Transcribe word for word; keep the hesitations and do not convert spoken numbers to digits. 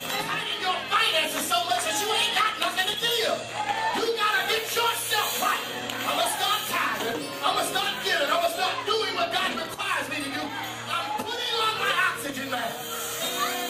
Handling your finances so much that you ain't got nothing to give. You gotta get yourself right. I'm gonna start tithing. I'm gonna start giving. I'm gonna start doing what God requires me to do. I'm putting on my oxygen mask.